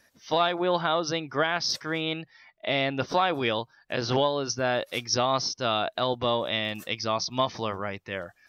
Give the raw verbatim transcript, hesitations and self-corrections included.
flywheel housing, grass screen, and the flywheel, as well as that exhaust uh, elbow and exhaust muffler right there.